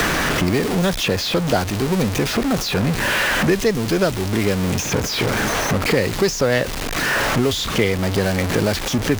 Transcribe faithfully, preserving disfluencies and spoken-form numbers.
un accesso a dati, documenti e informazioni detenute da pubbliche amministrazioni. Ok, questo è lo schema, chiaramente l'architettura